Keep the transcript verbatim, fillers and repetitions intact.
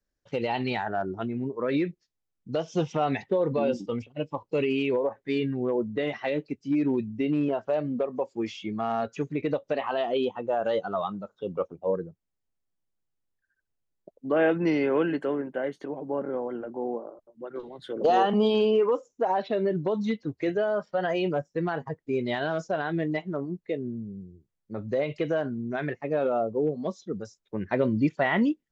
داخل يعني على الهانيمون قريب. بس فمحتار بقى يا اسطى، مش عارف اختار ايه واروح فين، وقدامي حاجات كتير والدنيا فاهم ضاربه في وشي. ما تشوف لي كده، اقترح عليا اي حاجه رايقه لو عندك خبره في الحوار ده. والله يا ابني قول لي، طب انت عايز تروح بره ولا جوه؟ بره مصر ولا جوه؟ يعني بص، عشان البادجت وكده فانا ايه مقسمها على حاجتين. يعني انا مثلا عامل ان احنا ممكن مبدئيا كده نعمل حاجه جوه مصر بس تكون حاجه نظيفه يعني.